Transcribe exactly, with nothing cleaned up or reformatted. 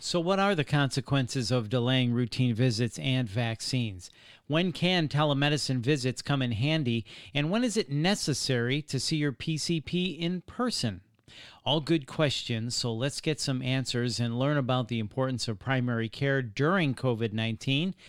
So what are the consequences of delaying routine visits and vaccines? When can telemedicine visits come in handy? And when is it necessary to see your P C P in person? All good questions, so let's get some answers and learn about the importance of primary care during COVID nineteen.